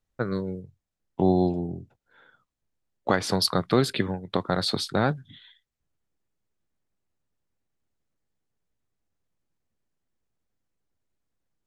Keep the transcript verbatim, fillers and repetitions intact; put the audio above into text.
No, o, quais são os cantores que vão tocar na sua cidade?